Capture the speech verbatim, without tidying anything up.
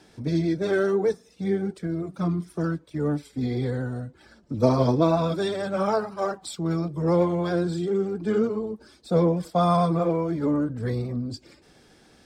Be there with you to comfort your fear. The love in our hearts will grow as you do, so follow your dreams.